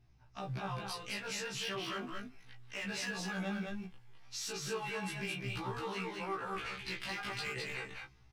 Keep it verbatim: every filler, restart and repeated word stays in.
about innocent children, innocent women, civilians being brutally murdered, decapitated.